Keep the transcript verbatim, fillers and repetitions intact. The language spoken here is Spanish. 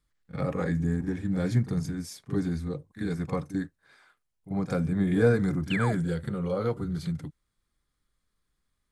a raíz de- del gimnasio, entonces pues eso que ya hace parte como tal de mi vida, de mi rutina, y el día que no lo haga, pues me siento